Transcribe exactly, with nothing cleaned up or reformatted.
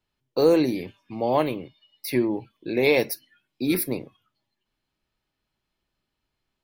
early morning to late evening.